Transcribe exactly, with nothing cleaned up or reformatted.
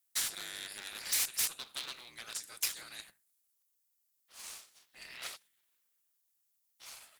Eh, è stata un po' lunga la situazione. Eh,